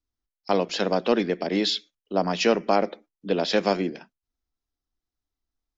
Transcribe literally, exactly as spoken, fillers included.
a l'Observatori de París la major part de la seva vida.